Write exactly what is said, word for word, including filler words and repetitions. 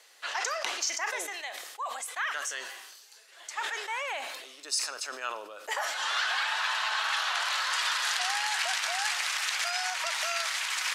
I don't think you should have this in there. What was that? Nothing. What happened there? You just kind of turned me on a little bit.